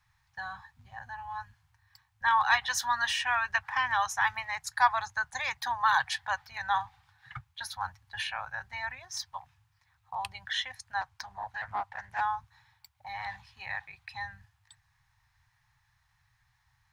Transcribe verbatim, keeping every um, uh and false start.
the, the other one. Now I just want to show the panels. I mean, it covers the tree too much, but you know, just wanted to show that they're useful. Holding shift not to move them up and down. And here we can